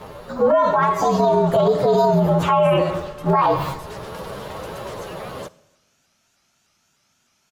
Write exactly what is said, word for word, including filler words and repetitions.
We're watching him dedicating his entire life